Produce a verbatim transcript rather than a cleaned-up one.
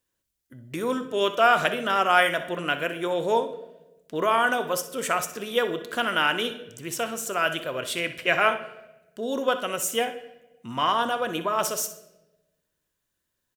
ड्यूल्पोताहरिनारायणपुर्-नगर्योः पुराणवस्तुशास्त्रीय-उत्खननानि द्विसहस्राधिकवर्षेभ्यः पूर्वतनस्य मानवनिवासस्